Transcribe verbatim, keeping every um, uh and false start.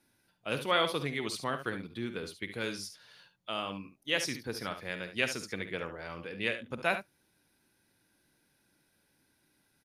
Uh, that's why I also think it was smart for him to do this because, um, yes, he's pissing off Hannah. Yes, it's going to get around, and yet, but that